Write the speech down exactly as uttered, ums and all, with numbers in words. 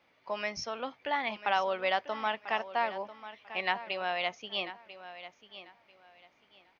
Comenzó los planes para volver a tomar Cartago en la primavera siguiente.